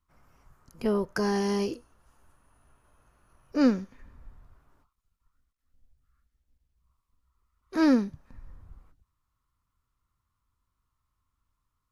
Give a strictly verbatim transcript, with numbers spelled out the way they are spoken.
了解。うん。うん。